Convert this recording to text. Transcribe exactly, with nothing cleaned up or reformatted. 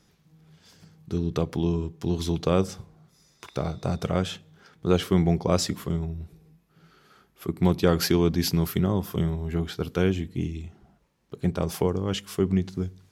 de lutar pelo, pelo resultado, porque está, está atrás. Mas acho que foi um bom clássico, foi um foi como o Tiago Silva disse no final, foi um jogo estratégico e para quem está de fora eu acho que foi bonito de ver.